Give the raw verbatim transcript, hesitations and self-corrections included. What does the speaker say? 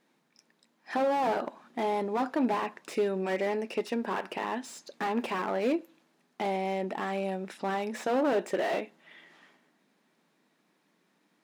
Hello, and welcome back to Murder in the Kitchen podcast. I'm Callie, and I am flying solo today.